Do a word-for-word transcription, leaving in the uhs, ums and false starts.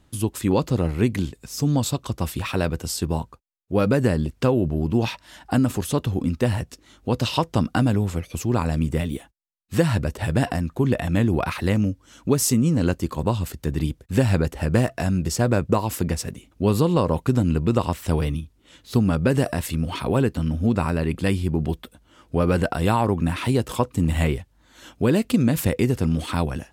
زق في وتر الرجل ثم سقط في حلبة السباق، وبدا للتو بوضوح أن فرصته انتهت وتحطم أمله في الحصول على ميدالية. ذهبت هباء كل آماله وأحلامه، والسنين التي قضاها في التدريب ذهبت هباء بسبب ضعف جسده. وظل راكضا لبضعة ثواني ثم بدأ في محاولة النهوض على رجليه ببطء، وبدأ يعرج ناحية خط النهاية. ولكن ما فائدة المحاولة؟